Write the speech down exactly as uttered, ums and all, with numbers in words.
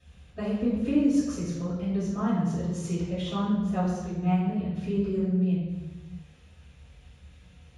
They have been fairly successful, and as miners, it is said, have shown themselves to be manly and fair-dealing men.